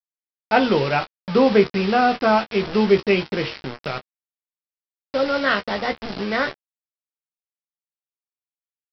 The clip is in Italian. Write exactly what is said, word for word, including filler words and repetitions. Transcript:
Allora, dove sei nata e dove sei cresciuta? Sono nata ad Atina